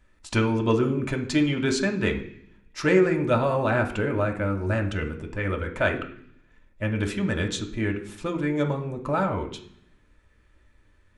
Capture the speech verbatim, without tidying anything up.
Still the balloon continued ascending, trailing the hull after like a lantern at the tail of a kite, and in a few minutes appeared floating among the clouds.